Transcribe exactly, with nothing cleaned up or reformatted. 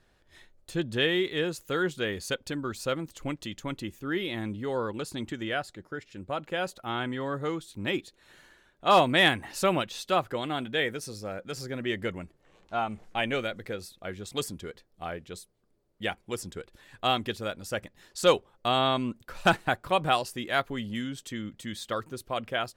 Today is Thursday, September seventh, twenty twenty-three, and you're listening to the Ask a Christian podcast. I'm your host, Nate. Oh man, so much stuff going on today. This is uh, this is going to be a good one. Um, I know that because I just listened to it. I just, yeah, listened to it. Um, get to that in a second. So, um, Clubhouse, the app we use to to start this podcast,